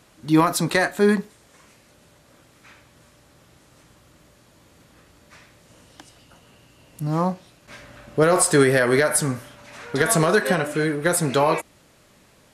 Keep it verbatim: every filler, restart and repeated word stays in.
Do you want some cat food? No? What else do we have? We got some we got some other kind of food. We got some dog